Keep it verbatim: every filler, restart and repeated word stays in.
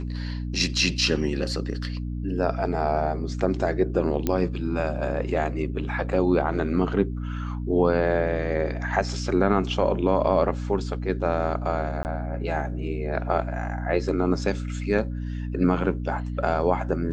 جد جد جميلة صديقي. لا انا مستمتع جدا والله بال يعني بالحكاوي عن المغرب، وحاسس ان انا ان شاء الله اقرب فرصة كده، آه، يعني آه، عايز ان انا اسافر فيها المغرب، هتبقى واحدة من